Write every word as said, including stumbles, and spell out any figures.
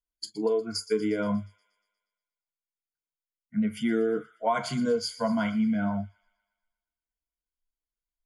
below this video. And if you're watching this from my email,